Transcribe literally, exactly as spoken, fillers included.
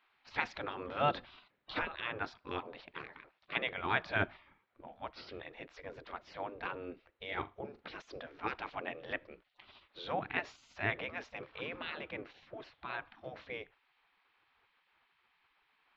festgenommen wird, kann einen das ordentlich ärgern. Einige Leute rutschen in hitzigen Situationen dann eher unpassende Wörter von den Lippen. So es, äh, ging es dem ehemaligen Fußballprofi